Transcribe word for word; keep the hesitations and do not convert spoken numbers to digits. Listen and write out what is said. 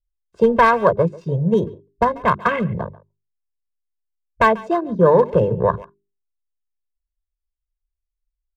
请把我的行李搬到二楼。把酱油给我。